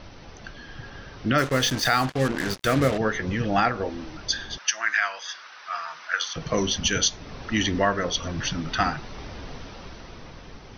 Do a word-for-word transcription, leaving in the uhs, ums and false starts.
Another question is, how important is dumbbell work in unilateral movements, joint health, um, as opposed to just using barbells one hundred percent of the time?